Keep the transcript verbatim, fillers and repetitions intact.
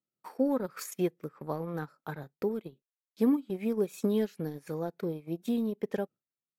В хорах, в светлых волнах ораторий ему явилось нежное золотое видение Петропавловска